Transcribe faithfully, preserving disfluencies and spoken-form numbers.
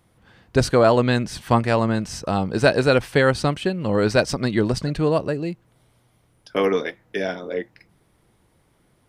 disco elements, funk elements. Um, is that is that a fair assumption, or is that something that you're listening to a lot lately? Totally, yeah. Like